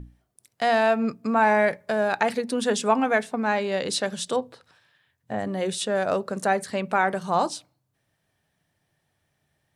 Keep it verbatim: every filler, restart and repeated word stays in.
Um, maar uh, eigenlijk toen zij zwanger werd van mij uh, is zij gestopt. En heeft ze ook een tijd geen paarden gehad.